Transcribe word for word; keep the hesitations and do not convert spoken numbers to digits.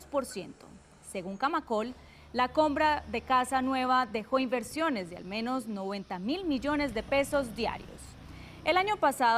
por ciento. Según Camacol, la compra de casa nueva dejó inversiones de al menos noventa mil millones de pesos diarios. El año pasado